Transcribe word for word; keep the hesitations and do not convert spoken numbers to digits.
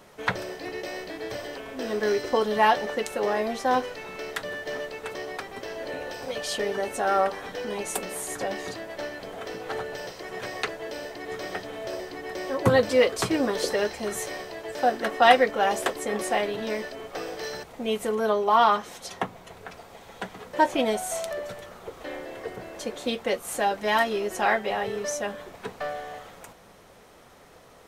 Remember we pulled it out and clipped the wires off? Make sure that's all nice and stuffed. Don't want to do it too much though, because the fiberglass that's inside of here needs a little loft, puffiness to keep its uh, value. It's our value, so.